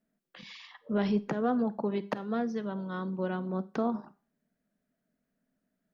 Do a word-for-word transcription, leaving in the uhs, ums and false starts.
bahita bamukubita maze bamwambura moto